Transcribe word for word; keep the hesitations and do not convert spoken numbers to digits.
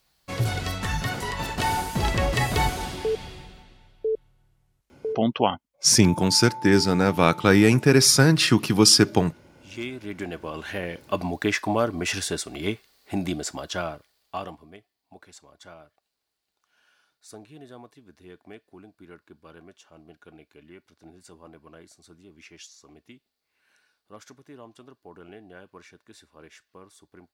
Pontuar. Sim, com certeza, né, Vakla? E é interessante o que você pontua. ये radio Nepal है। अब मुकेश कुमार मिश्र से सुनिए हिंदी में समाचार। आरंभ में मुख्य समाचार। संघीय निजामती विधेयक में कूलिंग पीरियड के बारे में छानबीन करने के लिए प्रतिनिधि सभा ने बनाई संसदीय विशेष समिति। राष्ट्रपति रामचंद्र पौडेल ने न्याय परिषद की सिफारिश पर सुप्रीम